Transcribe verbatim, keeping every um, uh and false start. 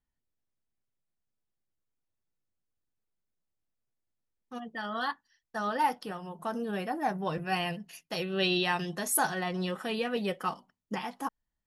Thôi tớ á, tớ là kiểu một con người rất là vội vàng. Tại vì um, tớ sợ là nhiều khi á, bây giờ cậu đã